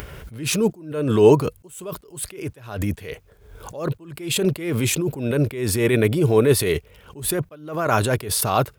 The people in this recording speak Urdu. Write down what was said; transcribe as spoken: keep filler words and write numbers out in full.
وشنو کنڈن لوگ اس وقت اس کے اتحادی تھے اور پُلکیشن کے وشنو کنڈن کے زیر نگین ہونے سے اسے پلّوا راجا کے ساتھ